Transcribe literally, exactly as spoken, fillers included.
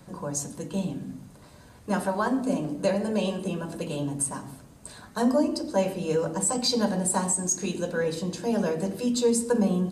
the course of the game. Now, for one thing, they're in the main theme of the game itself. I'm going to play for you a section of an Assassin's Creed Liberation trailer that features the main